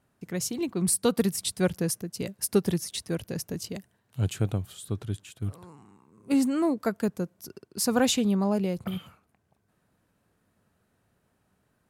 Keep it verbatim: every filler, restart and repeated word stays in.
Красильниковым, сто тридцать четвёртая статья. сто тридцать четвёртая статья. А что там в сто тридцать четвёртой? Ну, как этот, совращение малолетних.